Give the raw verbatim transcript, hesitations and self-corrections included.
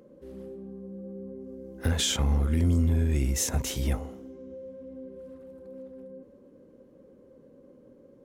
Un champ lumineux et scintillant.